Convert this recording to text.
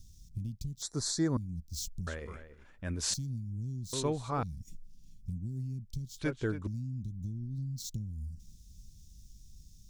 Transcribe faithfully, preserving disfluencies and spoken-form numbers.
and he touched the ceiling with the spray, and the ceiling rose so high, and where he had touched it there gleamed a golden star.